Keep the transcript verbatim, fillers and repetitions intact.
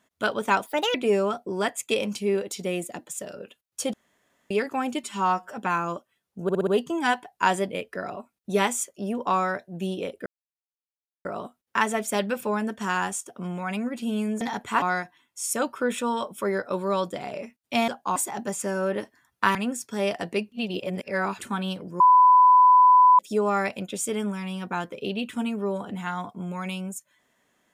But without further ado, let's get into today's episode. Today, we are going to talk about w- waking up as an it girl. Yes, you are the it girl. As I've said before in the past, morning routines are so crucial for your overall day. In this episode, mornings play a big deal in the eighty twenty rule. If you are interested in learning about the eighty twenty rule and how mornings